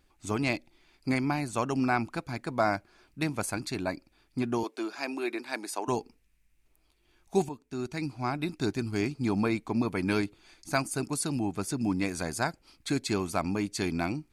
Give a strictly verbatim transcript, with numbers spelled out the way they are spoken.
Gió nhẹ, ngày mai gió Đông Nam cấp hai, cấp ba, đêm và sáng trời lạnh, nhiệt độ từ hai mươi đến hai mươi sáu độ. Khu vực từ Thanh Hóa đến Thừa Thiên Huế nhiều mây, có mưa vài nơi, sáng sớm có sương mù và sương mù nhẹ rải rác, trưa chiều giảm mây trời nắng,